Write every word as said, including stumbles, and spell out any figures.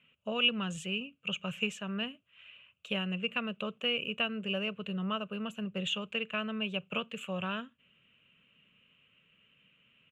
όλοι μαζί προσπαθήσαμε και ανεβήκαμε τότε, ήταν δηλαδή από την ομάδα που ήμασταν οι περισσότεροι, κάναμε για πρώτη φορά